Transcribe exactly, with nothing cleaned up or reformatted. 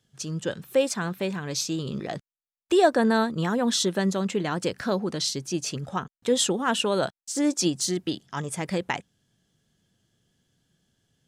精准，非常非常的吸引人。第二个呢，你要用十分钟去了解客户的实际情况，就是俗话说了，知己知彼、哦、你才可以摆